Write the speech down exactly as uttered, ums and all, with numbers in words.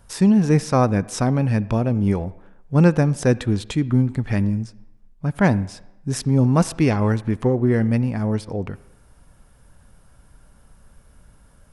Soon as they saw that Simon had bought a mule, one of them said to his two boon companions, "My friends, this mule must be ours before we are many hours older."